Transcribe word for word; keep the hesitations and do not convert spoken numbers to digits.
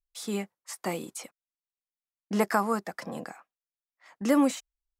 Пхи стоите. Для кого эта книга? Для мужчин,